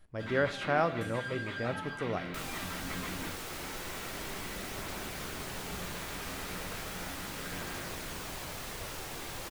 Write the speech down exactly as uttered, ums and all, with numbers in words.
My dearest child, you know it made me dance with delight.